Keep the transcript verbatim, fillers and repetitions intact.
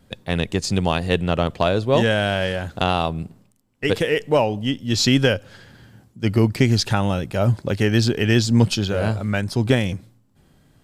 and it gets into my head and I don't play as well. Yeah, yeah. Um, it, it, well, you, you see the the good kickers can let it go. Like it is, it is much as a, yeah. a mental game.